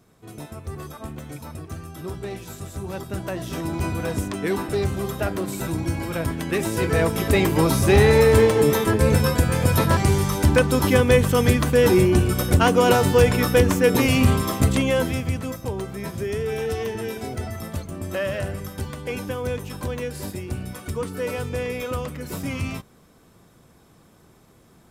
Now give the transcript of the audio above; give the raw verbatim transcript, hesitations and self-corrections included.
No beijo sussurra tantas juras, eu bebo da doçura desse mel que tem você. Tanto que amei, só me feri, agora foi que percebi, tinha vivido por viver. É, então eu te conheci, gostei, amei, enlouqueci.